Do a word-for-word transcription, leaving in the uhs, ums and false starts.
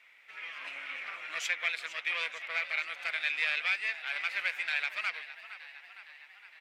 No sé cuál es el motivo de Cospedal para no estar en el día del Bayern. Además es vecina de la zona. Pues...